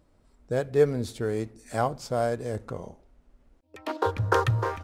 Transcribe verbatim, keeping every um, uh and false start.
that demonstrate outside echo.